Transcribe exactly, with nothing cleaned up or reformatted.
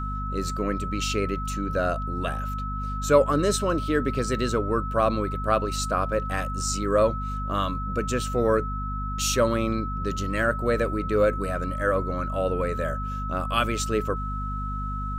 is going to be shaded to the left. So on this one here, because it is a word problem, we could probably stop it at zero. Um, but just for showing the generic way that we do it, we have an arrow going all the way there. Uh, obviously, for